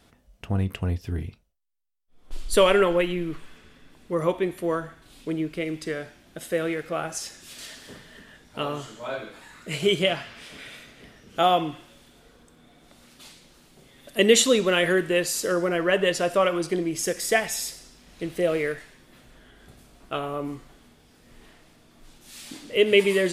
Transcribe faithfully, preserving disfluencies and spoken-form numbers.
twenty twenty-three. So I don't know what you were hoping for when you came to a failure class. I'll uh, survive it. Yeah. Um, initially, when I heard this, or when I read this, I thought it was going to be success in failure. Um, it maybe there's